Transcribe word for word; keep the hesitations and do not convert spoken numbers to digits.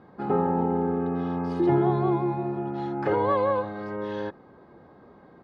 Stone cold.